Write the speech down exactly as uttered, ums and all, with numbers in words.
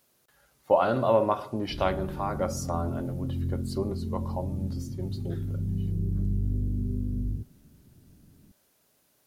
Vor allem aber machten die steigenden Fahrgastzahlen eine Modifikation des überkommenen Systems notwendig.